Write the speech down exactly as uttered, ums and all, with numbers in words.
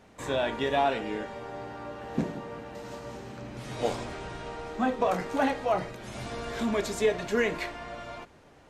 Let's uh, get out of here. Oh. Mike Bar, Mike Bar. How much has he had to drink?